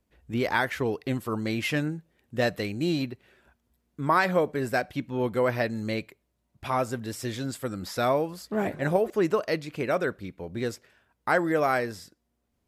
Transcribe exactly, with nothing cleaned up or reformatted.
the actual information that they need. My hope is that people will go ahead and make positive decisions for themselves. Right. And hopefully they'll educate other people, because I realize